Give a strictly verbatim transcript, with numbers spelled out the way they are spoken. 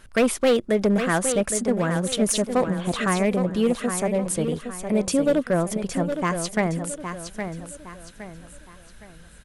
Grace Waite lived in the house next to the one which Mister Fulton had hired in the beautiful southern city, and the two little girls had become fast friends.